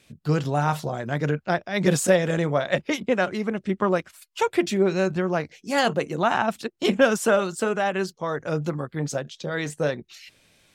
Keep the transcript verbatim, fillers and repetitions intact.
good laugh line. I gotta, I, I gotta say it anyway. You know, even if people are like, how could you, they're like, yeah, but you laughed, you know, so, so that is part of the Mercury and Sagittarius thing.